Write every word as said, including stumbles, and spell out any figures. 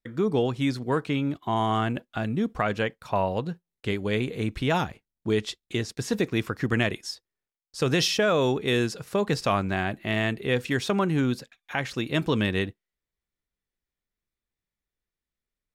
At Google, he's working on a new project called Gateway A P I, which is specifically for Kubernetes. So this show is focused on that. And if you're someone who's actually implemented